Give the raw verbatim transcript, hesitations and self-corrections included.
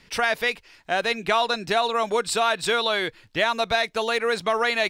Traffic, uh, then Golden Delta and Woodside Zulu. Down the back, the leader is Marina.